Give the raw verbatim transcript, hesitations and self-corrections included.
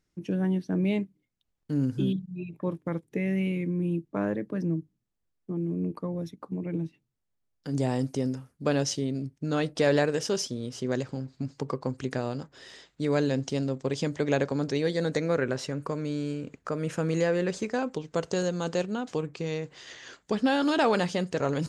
muchos años también. Ujú. Y, y por parte de mi padre, pues no, no, no, nunca hubo así como relación. Ya entiendo. Bueno, si no hay que hablar de eso, sí, sí, vale, es un, un poco complicado, ¿no? Igual lo entiendo. Por ejemplo, claro, como te digo, yo no tengo relación con mi, con mi familia biológica por parte de materna, porque pues no, no era buena gente realmente.